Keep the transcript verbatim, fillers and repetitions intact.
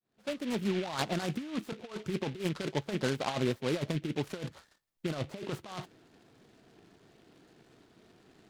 thinking as you want, and I do support people being critical thinkers, obviously. I think people should, you know, take responsibility